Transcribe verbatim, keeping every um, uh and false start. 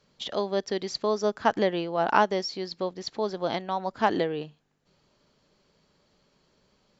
over to disposal cutlery, while others use both disposable and normal cutlery.